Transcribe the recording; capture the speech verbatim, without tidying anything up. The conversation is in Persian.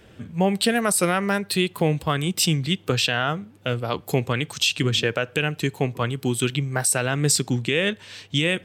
ممکنه مثلا من توی کمپانی تیم لید باشم و کمپانی کوچیکی باشه، بعد برم توی کمپانی بزرگی مثلا مثل گوگل یه